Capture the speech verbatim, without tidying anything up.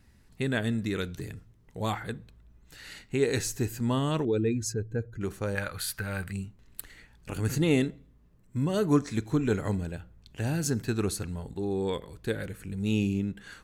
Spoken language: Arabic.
هنا عندي ردين. واحد، هي استثمار وليس تكلفة يا أستاذي. رقم اثنين، ما قلت لكل العملاء لازم تدرس الموضوع وتعرف لمين